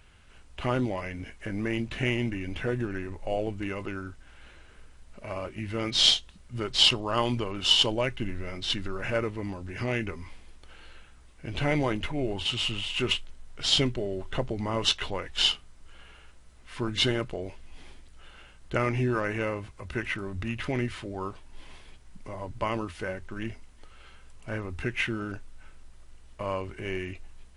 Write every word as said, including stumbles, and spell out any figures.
timeline and maintain the integrity of all of the other uh, events that surround those selected events, either ahead of them or behind them. In timeline tools, this is just a simple couple mouse clicks. For example, down here I have a picture of B twenty-four uh, bomber factory. I have a picture of a